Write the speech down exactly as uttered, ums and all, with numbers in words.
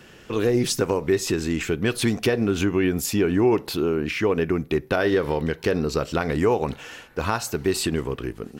Reifste war bis sich wird mir zu ihn kennen es übrigens hier Jod ich ja nicht und Detail aber mir kennen es seit lange Jahren da hast du ein bisschen übertrieben